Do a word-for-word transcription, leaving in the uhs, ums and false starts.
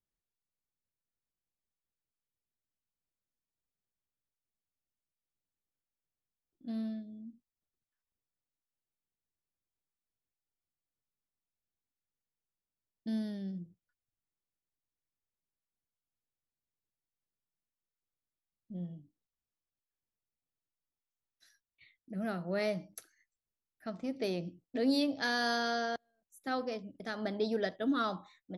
Ừm, ừm, ừm. Đúng rồi, quên, không thiếu tiền đương nhiên. ờ, Sau khi mình đi du lịch đúng không, mình